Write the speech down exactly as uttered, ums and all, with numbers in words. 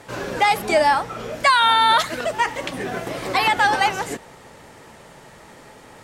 大好きだよ。ありがとうございます。